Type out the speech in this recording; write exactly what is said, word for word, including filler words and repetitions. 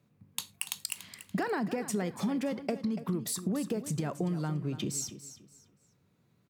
Ghana get like one hundred ethnic groups wey get their own languages.